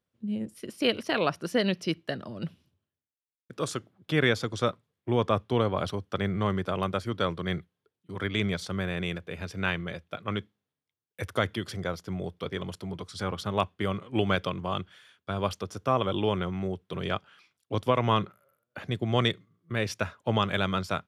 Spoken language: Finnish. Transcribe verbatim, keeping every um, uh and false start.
Niin se se sellaista se nyt sitten on. Tuossa kirjassa, kun sä luotaat tulevaisuutta, niin noin mitä ollaan tässä juteltu, niin juuri linjassa menee niin, että eihän se näin mene, että no nyt, että kaikki yksinkertaisesti muuttuu, että ilmastonmuutoksen seurauksena Lappi on lumeton, vaan päinvastoin, että se talven luonne on muuttunut ja oot varmaan niin kuin moni meistä oman elämänsä